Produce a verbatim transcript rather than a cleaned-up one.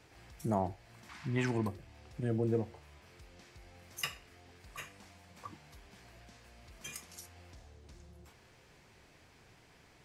No. Nici vorba. Nu e bun deloc.